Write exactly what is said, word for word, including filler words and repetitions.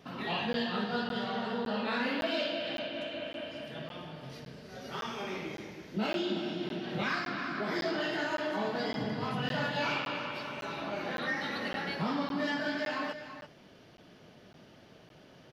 अपने अंदर के रावण को मारेंगे राम बनेंगे नहीं राम वही तो मैं कह रहा हूँ और मैं बनेगा क्या हम अपने अंदर के